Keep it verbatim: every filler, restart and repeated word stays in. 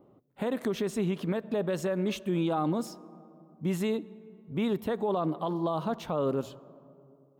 Her köşesi hikmetle bezenmiş dünyamız bizi bir tek olan Allah'a çağırır.